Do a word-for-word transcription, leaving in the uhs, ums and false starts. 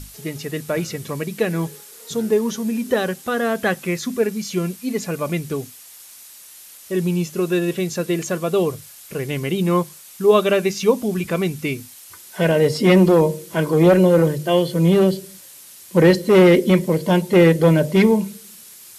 residencia del país centroamericano, son de uso militar para ataque, supervisión y de salvamento. El ministro de Defensa de El Salvador, René Merino, lo agradeció públicamente. Agradeciendo al gobierno de los Estados Unidos por este importante donativo